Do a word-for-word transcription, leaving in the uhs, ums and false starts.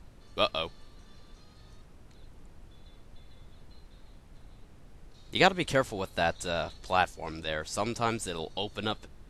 Uh-oh. You gotta be careful with that uh, platform there. Sometimes it'll open up